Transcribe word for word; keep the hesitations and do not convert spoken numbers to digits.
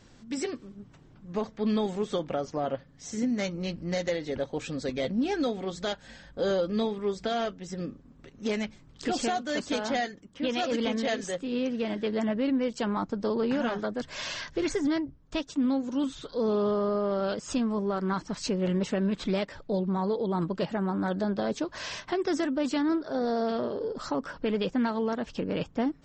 Bizim bax bu Novruz obrazları sizin nə, nə, nə dərəcədə xoşunuza gəlir? Niyə Novruzda e, Novruzda bizim yəni Kösadır, keçəl, yenə evlənmək istəyir, yenə də evlənə bilmir, cəmaatı dolu yoraldadır. Bilirsiniz, mən tək Novruz ə, simvollarına artıq çevrilmiş və mütləq olmalı olan bu qəhrəmanlardan daha çox, həm də Azərbaycanın ə, xalq, belə deyək də, nağıllara fikir verək də.